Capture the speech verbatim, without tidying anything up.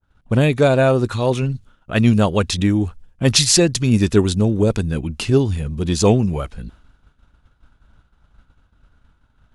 When I got out of the cauldron, I knew not what to do, and she said to me that there was no weapon that would kill him but his own weapon.